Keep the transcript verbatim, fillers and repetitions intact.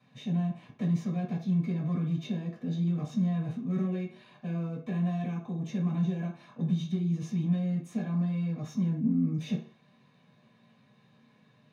tenisové tatínky nebo rodiče, kteří vlastně v roli e, trenéra, kouče, manažera objíždějí se svými dcerami vlastně vše.